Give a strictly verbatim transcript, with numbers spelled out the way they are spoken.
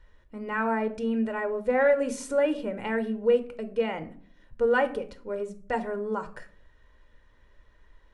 And now I deem that I will verily slay him ere he wake again. Belike it were his better luck.